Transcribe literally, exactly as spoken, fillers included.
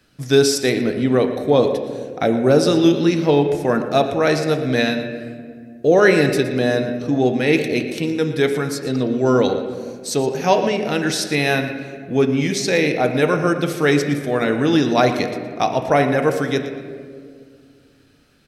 this statement. You wrote, quote, "I resolutely hope for an uprising of men, oriented men who will make a kingdom difference in the world." So help me understand when you say, I've never heard the phrase before and I really like it. I'll probably never forget